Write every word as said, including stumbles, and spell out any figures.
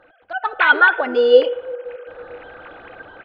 ก็ต้องตามมากกว่านี้